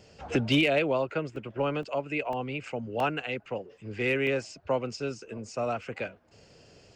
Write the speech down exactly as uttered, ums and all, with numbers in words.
The D A welcomes the deployment of the Army from the first of April in various provinces in South Africa.